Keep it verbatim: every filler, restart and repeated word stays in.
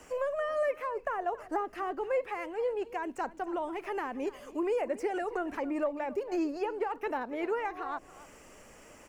มากๆเลยค่ะแต่แล้วราคาก็ไม่แพงแล้วยังมีการจัดจำลองให้ขนาดนี้อุ้ยไม่อยากจะเชื่อเลยว่าเมืองไทยมีโรงแรมที่ดีเยี่ยมยอดขนาดนี้ด้วยอะค่ะ